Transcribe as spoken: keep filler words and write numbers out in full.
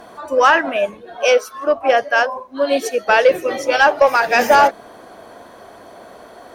Actualment és propietat municipal i funciona com a casa de cultura.